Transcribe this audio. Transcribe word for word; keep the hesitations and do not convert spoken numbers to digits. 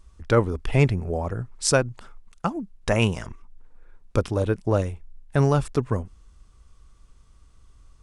looked over the painting water, said, "Oh, damn," but let it lay and left the room.